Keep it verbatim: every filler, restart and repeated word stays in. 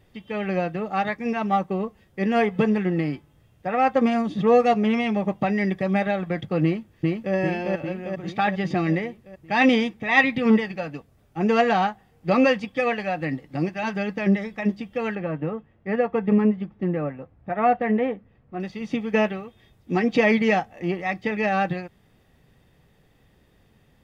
చిక్కేవాళ్ళు కాదు. ఆ రకంగా మాకు ఎన్నో ఇబ్బందులు ఉన్నాయి. తర్వాత మేము స్లోగా మేమే ఒక పన్నెండు కెమెరాలు పెట్టుకొని స్టార్ట్ చేసామండి. కానీ క్లారిటీ ఉండేది కాదు. అందువల్ల దొంగలు చిక్కేవాళ్ళు కాదండి. దొంగతనాలు జరుగుతాయండి కానీ చిక్కేవాళ్ళు కాదు, ఏదో కొద్ది మంది చిక్కుతుండేవాళ్ళు. తర్వాత అండి మన సీసీపీ గారు మంచి ఐడియా, యాక్చువల్గా